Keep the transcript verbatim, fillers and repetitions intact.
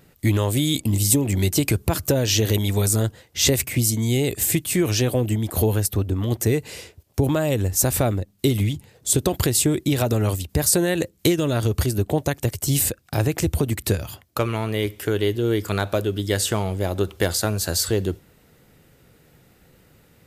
Une envie, une vision du métier que partage Jérémy Voisin, chef cuisinier, futur gérant du micro-resto de Montet. Pour Maëlle, sa femme et lui, ce temps précieux ira dans leur vie personnelle et dans la reprise de contact actif avec les producteurs. Comme on n'est que les deux et qu'on n'a pas d'obligation envers d'autres personnes, ça serait de